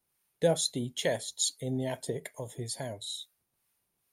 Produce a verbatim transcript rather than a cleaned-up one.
Dusty chests in the attic of his house.